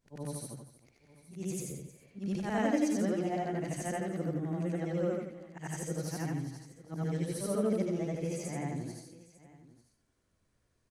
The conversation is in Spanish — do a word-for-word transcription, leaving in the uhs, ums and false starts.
Dice, mi padre se fue a casarme con un hombre mayor hace dos años, cuando yo solo tenía trece años.